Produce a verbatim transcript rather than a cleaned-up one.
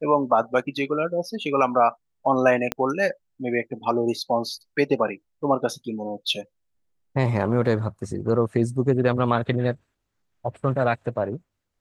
এবং বাদ বাকি যেগুলো আছে সেগুলো আমরা অনলাইনে করলে মেবি একটা ভালো রেসপন্স পেতে পারি। তোমার কাছে কি মনে হচ্ছে? হ্যাঁ হ্যাঁ, আমি ওটাই ভাবতেছি। ধরো ফেসবুকে যদি আমরা মার্কেটিং এর অপশনটা রাখতে পারি,